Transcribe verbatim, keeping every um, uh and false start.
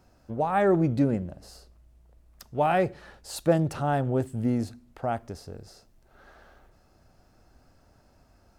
Why are we doing this? Why spend time with these practices?